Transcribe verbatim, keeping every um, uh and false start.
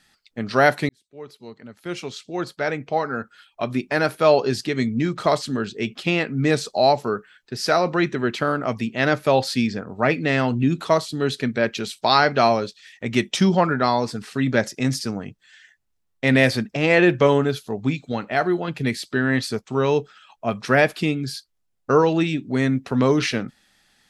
And DraftKings Sportsbook, an official sports betting partner of the N F L, is giving new customers a can't-miss offer to celebrate the return of the N F L season. Right now, new customers can bet just five dollars and get two hundred dollars in free bets instantly. And as an added bonus for week one, everyone can experience the thrill of DraftKings early win promotion.